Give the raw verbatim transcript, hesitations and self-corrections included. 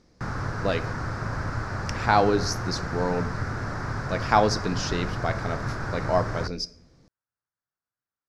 like, how is this world, like, how has it been shaped by kind of, like, our presence